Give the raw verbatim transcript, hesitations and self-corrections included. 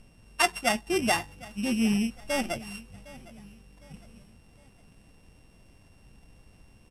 à que date devenu terrestre.